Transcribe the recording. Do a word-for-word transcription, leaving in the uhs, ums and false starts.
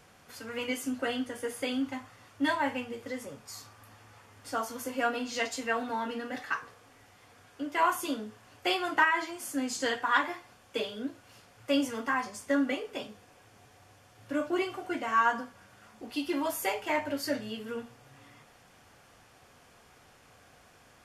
Você vai vender cinquenta, sessenta, não vai vender trezentos. Só se você realmente já tiver um nome no mercado. Então, assim, tem vantagens na editora paga? Tem. Tem desvantagens? Também tem. Procurem com cuidado o que, que você quer para o seu livro.